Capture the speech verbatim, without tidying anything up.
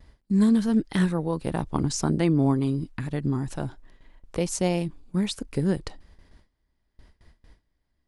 "None of them ever will get up on a Sunday morning," added Martha. "They say, 'Where's the good?'"